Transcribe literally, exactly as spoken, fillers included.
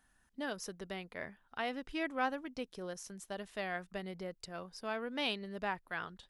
"No," said the banker. "I have appeared rather ridiculous since that affair of Benedetto, so I remain in the background.